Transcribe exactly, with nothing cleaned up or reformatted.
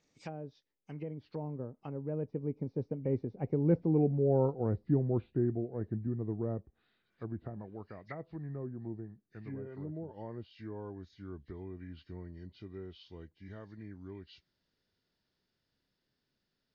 because I'm getting stronger on a relatively consistent basis. I can lift a little more, or I feel more stable, or I can do another rep every time I work out. That's when you know you're moving in the yeah, right direction. And the more honest you are with your abilities going into this, like, do you have any real experience